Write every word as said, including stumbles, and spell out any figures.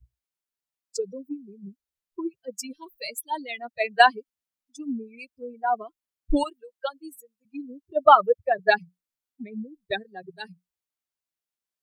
ਜਦੋਂ ਵੀ ਮੈਨੂੰ ਕੋਈ ਅਜਿਹਾ ਫੈਸਲਾ ਲੈਣਾ ਪੈਂਦਾ ਹੈ ਜੋ ਮੇਰੇ ਤੋਂ ਇਲਾਵਾ ਹੋਰ ਲੋਕਾਂ ਦੀ ਜ਼ਿੰਦਗੀ ਨੂੰ ਪ੍ਰਭਾਵਿਤ ਕਰਦਾ ਹੈ, ਮੈਨੂੰ ਡਰ ਲੱਗਦਾ ਹੈ।